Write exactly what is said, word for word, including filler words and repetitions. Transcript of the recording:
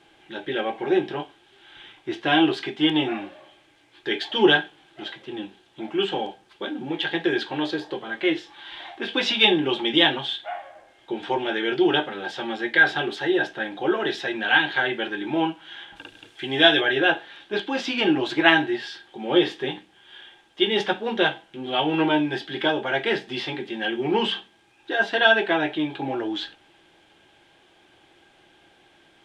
la pila va por dentro. Están los que tienen textura, los que tienen, incluso, bueno, mucha gente desconoce esto para qué es. Después siguen los medianos, con forma de verdura para las amas de casa. Los hay hasta en colores, hay naranja, hay verde limón, infinidad de variedad. Después siguen los grandes, como este. Tiene esta punta, aún no me han explicado para qué es, dicen que tiene algún uso. Ya será de cada quien como lo use.